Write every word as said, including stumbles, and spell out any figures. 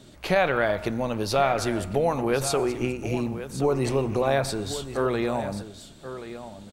cataract in one of his eyes he was born with, so he, he, he wore these little glasses early on.